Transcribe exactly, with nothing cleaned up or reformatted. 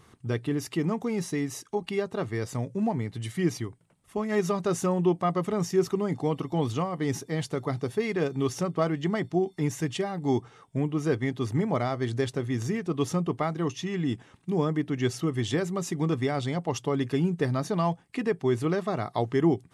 daqueles que não conheceis ou que atravessam um momento difícil. Foi a exortação do Papa Francisco no encontro com os jovens esta quarta-feira no Santuário de Maipu, em Santiago, um dos eventos memoráveis desta visita do Santo Padre ao Chile, no âmbito de sua vigésima segunda viagem apostólica internacional, que depois o levará ao Peru.